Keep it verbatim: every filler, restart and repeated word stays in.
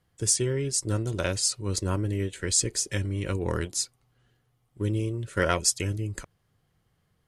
The series nonetheless was nominated for six Emmy Awards, winning for Outstanding Comedy.